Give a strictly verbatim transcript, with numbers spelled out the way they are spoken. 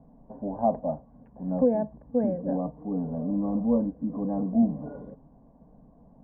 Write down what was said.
hapa kuna kuyapweza. Nimeambiwa iko na nguvu.